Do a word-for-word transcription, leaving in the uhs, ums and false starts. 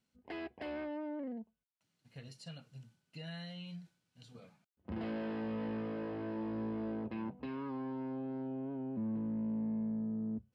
Okay, let's turn up the gain as well.